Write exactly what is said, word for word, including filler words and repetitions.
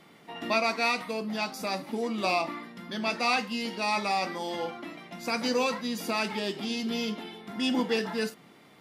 Paragato myak santula, mematagi galano, sa dirodi sa gegini, bimu bendes